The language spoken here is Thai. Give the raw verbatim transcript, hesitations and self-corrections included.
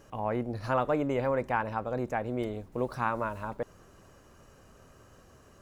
อ๋อทางเราก็ยินดีให้บริการนะครับแล้วก็ดีใจที่มีลูกค้ามานะครับ